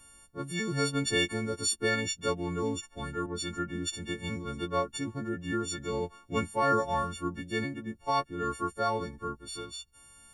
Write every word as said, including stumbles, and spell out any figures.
But view has been taken that the Spanish double-nosed pointer was introduced into England about two hundred years ago when firearms were beginning to be popular for fowling purposes.